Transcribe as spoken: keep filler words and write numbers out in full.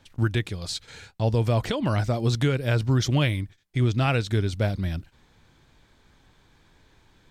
ridiculous. Although Val Kilmer, I thought, was good as Bruce Wayne, he was not as good as Batman.